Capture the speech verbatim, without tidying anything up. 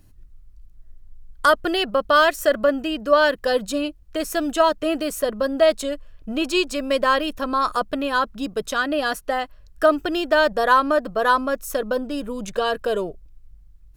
अपने बपार सरबंधी दोआर कर्जें ते समझौतें दे सरबंधै च निजी जिम्मेदारी थमां अपने आप गी बचाने आस्तै कंपनी दा दरामद बरामद सरबंधी रूजगार करो।